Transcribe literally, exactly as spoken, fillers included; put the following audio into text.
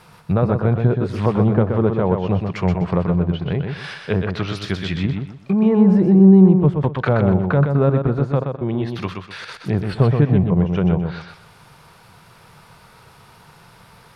Na zakręcie z wagonika wyleciało trzynastu członków Rady Medycznej, którzy stwierdzili, między innymi po spotkaniu w Kancelarii Prezesa Rady Ministrów w sąsiednim pomieszczeniu